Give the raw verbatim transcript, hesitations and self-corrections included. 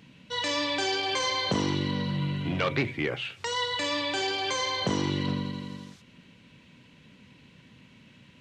Noticias.